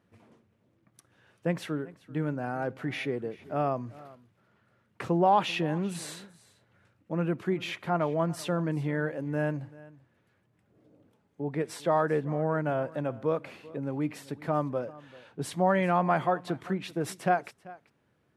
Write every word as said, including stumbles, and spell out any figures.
Thanks for, Thanks for doing that. I appreciate it. Um, Colossians, wanted to preach kind of one sermon here, and then we'll get started more in a in a book in the weeks to come. But this morning, on my heart to preach this text